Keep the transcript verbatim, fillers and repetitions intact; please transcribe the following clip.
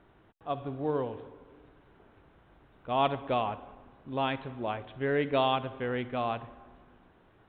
of the world. God of God, light of light, very God of very God.